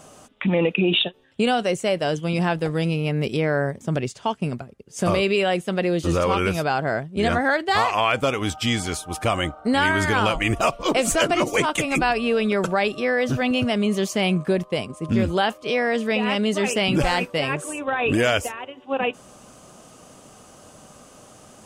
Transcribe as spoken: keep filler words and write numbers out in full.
communication. You know what they say, though, is when you have the ringing in the ear, somebody's talking about you. So oh. maybe like somebody was just talking about her. You yeah. never heard that? Oh, I thought it was Jesus was coming. No, and he was no, going to let me know. If somebody's talking about you and your right ear is ringing, that means they're saying good things. If your mm. left ear is ringing, That's that means right. they're saying That's bad exactly things. Exactly right. Yes. That is what I...